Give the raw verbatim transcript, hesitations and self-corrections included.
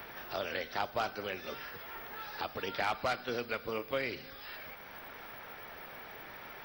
அவர்களை காப்பாற்ற வேண்டும். அப்படி காப்பாற்றுகின்ற பொறுப்பை